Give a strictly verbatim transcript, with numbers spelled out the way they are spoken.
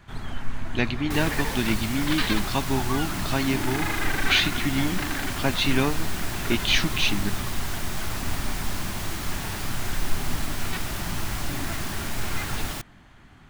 La gmina borde les gminy de Grabowo, Grajewo, Przytuły, Radziłów et Szczuczyn.